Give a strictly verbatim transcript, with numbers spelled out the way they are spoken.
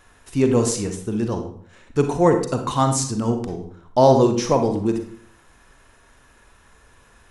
Theodosius the Little, the court of Constantinople, although troubled with